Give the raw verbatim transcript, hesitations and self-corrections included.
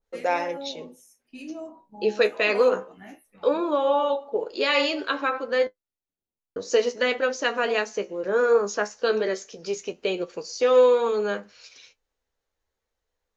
Verdade. Deus, que horror. E foi pego louco, né? Um louco. E aí a faculdade, ou seja, isso daí é para você avaliar a segurança, as câmeras que diz que tem não funciona.